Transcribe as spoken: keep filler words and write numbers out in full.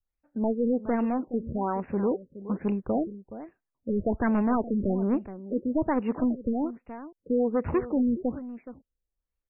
Majoritairement, ce sera en solo, en solitaire, et certains moments accompagnés, et tout ça part du constat que je trouve que nous sortons